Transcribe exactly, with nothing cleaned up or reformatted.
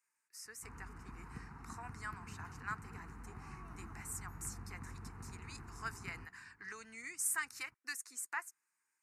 Ce secteur privé prend bien en charge l'intégralité des patients psychiatriques qui lui reviennent. L'ONU s'inquiète de ce qui se passe